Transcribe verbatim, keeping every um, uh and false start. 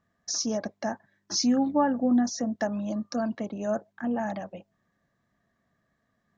cierta si hubo algún asentamiento anterior al árabe.